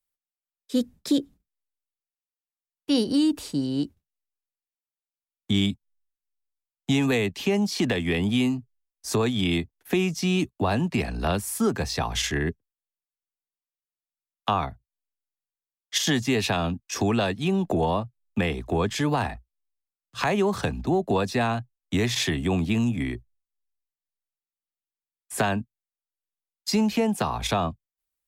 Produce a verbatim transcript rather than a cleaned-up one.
筆記。第一题。一，因为天气的原因，所以飞机晚点了四个小时。二，世界上除了英国、美国之外，还有很多国家也使用英语。三，今天早上